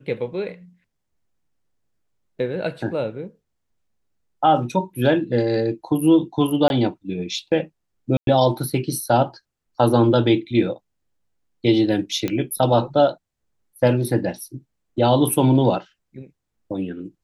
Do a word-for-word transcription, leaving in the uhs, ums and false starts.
kebabı, evet, Heh. açıkla abi. Abi çok güzel. Ee, kuzu kuzudan yapılıyor işte. Böyle altı sekiz saat kazanda bekliyor. Geceden pişirilip Tamam. sabah da servis edersin. Yağlı somunu var Yum- Konya'nın.